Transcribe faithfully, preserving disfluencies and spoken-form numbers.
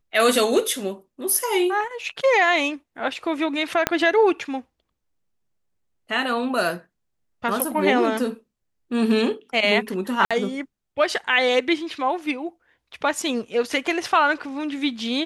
É hoje é o último? Não sei. Acho que é, hein? Acho que eu ouvi alguém falar que hoje era o último. Caramba. Passou Nossa, voou correndo, né? muito. Uhum. É. Muito, muito rápido. Aí, poxa, a Abby a gente mal viu. Tipo assim, eu sei que eles falaram que vão dividir